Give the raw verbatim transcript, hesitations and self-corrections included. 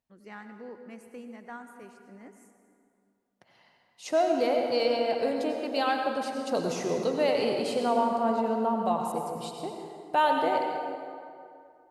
Yani bu mesleği neden seçtiniz? Şöyle, e, öncelikle bir arkadaşım çalışıyordu ve e, işin avantajlarından bahsetmişti. Ben de